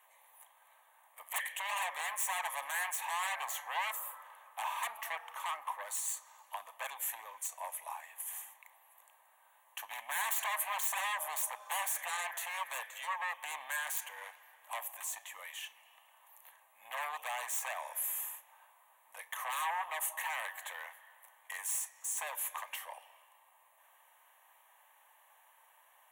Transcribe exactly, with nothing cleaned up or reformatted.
The victory on the inside of a man's heart is worth a hundred conquests on the battlefields of life. To be master of yourself is the best guarantee that you will be master of the situation. Know thyself. The crown of character is self-control.